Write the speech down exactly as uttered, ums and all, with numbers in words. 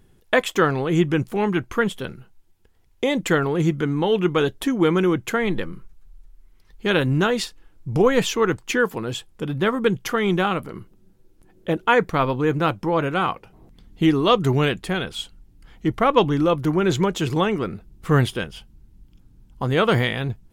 Externally, he'd been formed at Princeton. Internally, he'd been molded by the two women who had trained him. He had a nice, boyish sort of cheerfulness that had never been trained out of him, and I probably have not brought it out. He loved to win at tennis. He probably loved to win as much as Lenglen, for instance. On the other hand,